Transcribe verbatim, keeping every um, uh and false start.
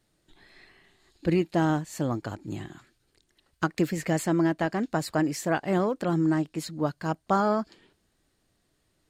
Berita selengkapnya. Aktivis Gaza mengatakan pasukan Israel telah menaiki sebuah kapal